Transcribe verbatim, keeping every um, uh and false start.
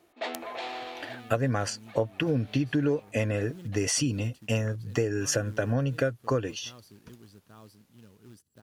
Además, obtuvo un título en el de cine del Santa Monica College.